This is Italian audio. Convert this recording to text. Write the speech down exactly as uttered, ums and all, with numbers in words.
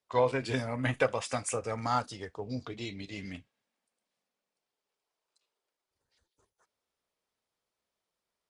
Cose generalmente abbastanza drammatiche, comunque dimmi, dimmi.